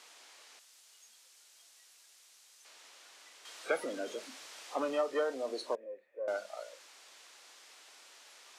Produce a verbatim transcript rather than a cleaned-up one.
Definitely no different. I mean, the, the only obvious problem is uh,